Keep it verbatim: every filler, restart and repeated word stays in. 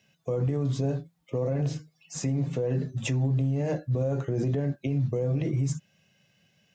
Producer Lawrence Sinfeld Junior Berg resided in Beverly Hills.